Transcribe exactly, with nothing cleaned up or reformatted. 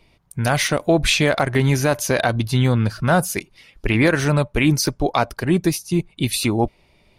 Наша общая Организация Объединенных Наций привержена принципу открытости и всеобщего